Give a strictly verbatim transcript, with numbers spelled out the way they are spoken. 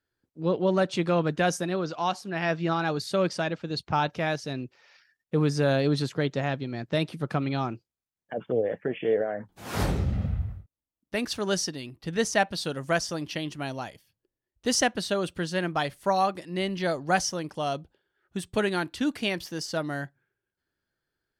we'll, we'll let you go. But Dustin, it was awesome to have you on. I was so excited for this podcast, and it was uh, it was just great to have you, man. Thank you for coming on. Absolutely. I appreciate it, Ryan. Thanks for listening to this episode of Wrestling Changed My Life. This episode was presented by Frog Ninja Wrestling Club, who's putting on two camps this summer